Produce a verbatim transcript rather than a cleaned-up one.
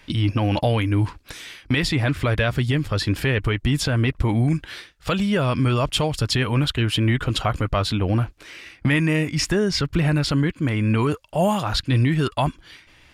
i nogle år endnu. Messi han fløj derfor hjem fra sin ferie på Ibiza midt på ugen, for lige at møde op torsdag til at underskrive sin nye kontrakt med Barcelona. Men øh, i stedet så blev han altså mødt med en noget overraskende nyhed om,